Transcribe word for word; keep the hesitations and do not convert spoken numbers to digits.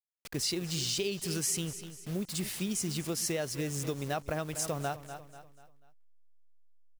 Fica cheio de jeitos, assim, muito difíceis de você, às vezes, dominar para realmente se tornar